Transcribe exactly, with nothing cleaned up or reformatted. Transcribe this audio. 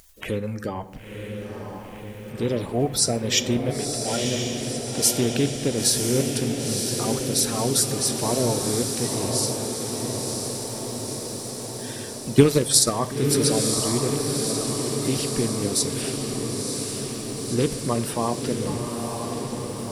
kennen gab. Und er erhob seine Stimme mit einem, dass die Ägypter es hörten und auch das Haus des Pharao hörte es. Und Josef sagte zu seinen Brüdern, ich bin Josef. Lebt mein Vater noch?